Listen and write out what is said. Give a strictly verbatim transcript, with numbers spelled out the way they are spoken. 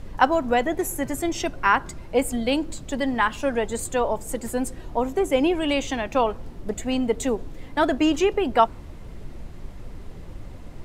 about whether the Citizenship Act is linked to the National Register of Citizens or if there's any relation at all between the two. Now, the B J P government